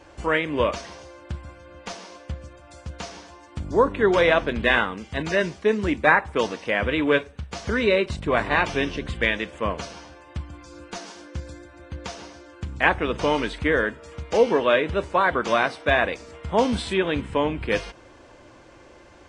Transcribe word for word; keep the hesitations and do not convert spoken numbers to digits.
frame look. Work your way up and down and then thinly backfill the cavity with three eighths to a half inch expanded foam. After the foam is cured, overlay the fiberglass batting. Home Sealing Foam Kit